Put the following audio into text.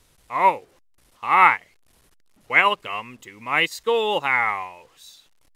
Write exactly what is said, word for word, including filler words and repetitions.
Oh, hi. Welcome to my schoolhouse.